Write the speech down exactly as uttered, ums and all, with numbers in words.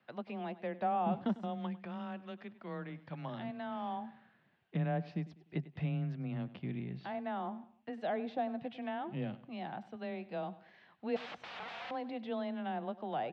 looking like their dogs. Oh my God, look at Gordy. Come on. I know. It actually, it's, it pains me how cute he is. I know. Is Are you showing the picture now? Yeah. Yeah, so there you go. We only do Julian and I look alike.